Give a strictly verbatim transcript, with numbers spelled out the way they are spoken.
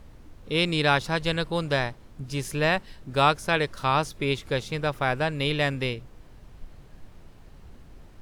एह् निराशाजनक होंदा ऐ जिसलै गाह्क साढ़े खास पेशकशें दा फायदा नेईं लैंदे।